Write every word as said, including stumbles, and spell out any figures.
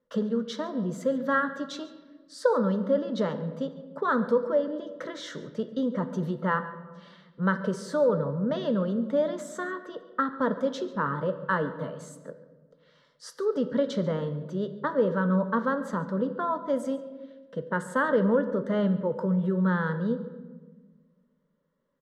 che gli uccelli selvatici sono intelligenti quanto quelli cresciuti in cattività, ma che sono meno interessati a partecipare ai test. Studi precedenti avevano avanzato l'ipotesi che passare molto tempo con gli umani